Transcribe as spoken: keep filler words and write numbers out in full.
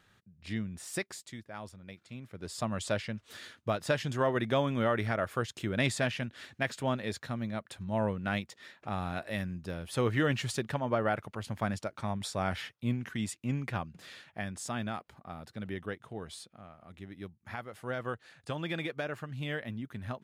June sixth, two thousand eighteen for this summer session. But sessions are already going. We already had our first Q and A session. Next one is coming up tomorrow night. Uh, and uh, so if you're interested, come on by radicalpersonalfinance.com slash increase income and sign up. Uh, it's going to be a great course. Uh, I'll give it, you'll have it forever. It's only going to get better from here, and you can help